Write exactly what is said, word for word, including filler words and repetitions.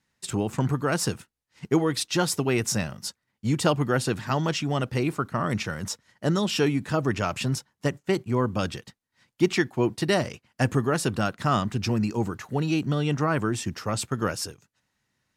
tool from Progressive. It works just the way it sounds. You tell Progressive how much you want to pay for car insurance, and they'll show you coverage options that fit your budget. Get your quote today at Progressive dot com to join the over twenty-eight million drivers who trust Progressive.